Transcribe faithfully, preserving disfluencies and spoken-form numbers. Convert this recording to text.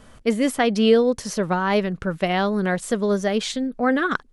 Is this ideal to survive and prevail in our civilization or not?